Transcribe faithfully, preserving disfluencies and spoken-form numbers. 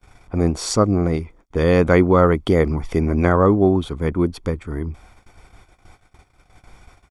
and then suddenly there they were again within the narrow walls of Edward's bedroom.